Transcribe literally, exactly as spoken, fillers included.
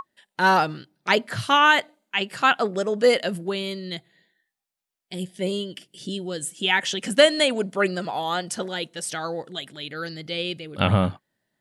Um, I caught I caught a little bit of when I think he was he actually because then they would bring them on to like the Star Wars like later in the day they would. Uh-huh.